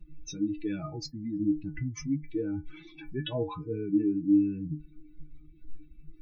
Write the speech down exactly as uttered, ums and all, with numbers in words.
ist ja nicht der ausgewiesene Tattoo-Freak, der wird auch äh, eine, eine